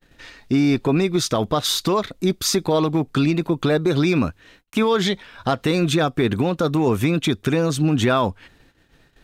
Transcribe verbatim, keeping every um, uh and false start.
E comigo está o pastor e psicólogo clínico Kleber Lima, que hoje atende à pergunta do ouvinte transmundial.